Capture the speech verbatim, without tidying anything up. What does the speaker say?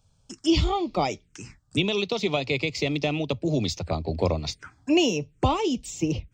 Ihan kaikki. Niin meillä oli tosi vaikea keksiä mitään muuta puhumistakaan kuin koronasta. Niin, paitsi